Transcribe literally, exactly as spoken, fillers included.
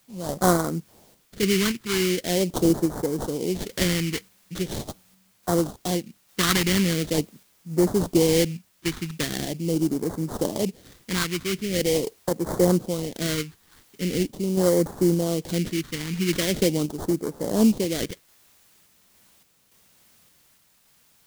Right. Um, so we went through all of Casey's socials, and just, I was, I brought it in, and I was like, this is good, this is bad, maybe do this instead. And I was looking at it at the standpoint of an eighteen-year-old female country fan who was also once a super fan, so like,